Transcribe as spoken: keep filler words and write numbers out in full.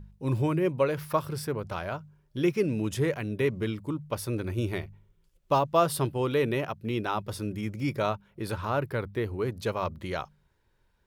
उन्होंने बड़े फ़ख्र से बताया, लेकिन मुझे अंडे बिल्कुल पसंद नहीं हैं, पापा संपोले ने अपनी नापसंदीदगी का इज़हार करते हुए जवाब दिया।